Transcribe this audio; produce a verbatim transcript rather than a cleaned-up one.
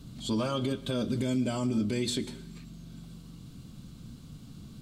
So that'll get uh, the gun down to the basic